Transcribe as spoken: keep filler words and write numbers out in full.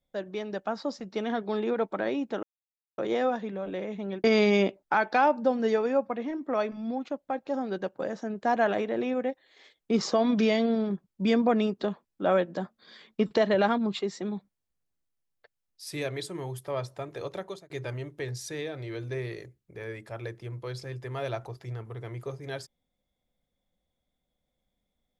Estar bien. De paso, si tienes algún libro por ahí, te lo, lo llevas y lo lees en el... Eh, acá donde yo vivo, por ejemplo, hay muchos parques donde te puedes sentar al aire libre y son bien, bien bonitos, la verdad. Y te relajan muchísimo. Sí, a mí eso me gusta bastante. Otra cosa que también pensé a nivel de, de dedicarle tiempo es el tema de la cocina, porque a mí cocinar